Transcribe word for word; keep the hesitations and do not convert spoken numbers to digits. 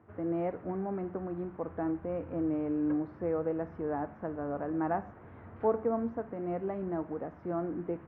tener un momento muy importante en el Museo de la Ciudad Salvador Almaraz, porque vamos a tener la inauguración de